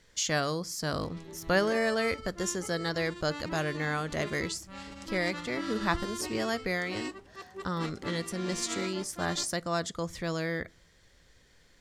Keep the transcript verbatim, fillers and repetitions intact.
show, so spoiler alert, but this is another book about a neurodiverse character who happens to be a librarian, um, and it's a mystery slash psychological thriller